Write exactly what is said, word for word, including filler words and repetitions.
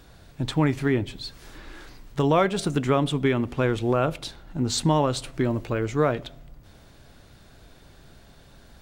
and twenty-three inches. The largest of the drums will be on the player's left, and the smallest will be on the player's right.